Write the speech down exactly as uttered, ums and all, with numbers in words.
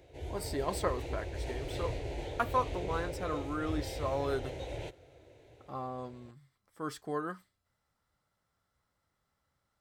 Let's see, I'll start with Packers game. So, I thought the Lions had a really solid um, first quarter.